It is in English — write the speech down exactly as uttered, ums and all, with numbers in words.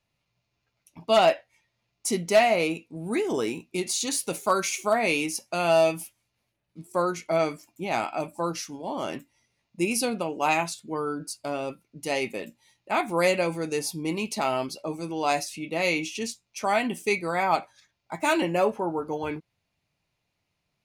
But today, really, it's just the first phrase of verse of yeah of verse one. These are the last words of David. I've read over this many times over the last few days, just trying to figure out. I kind of know where we're going.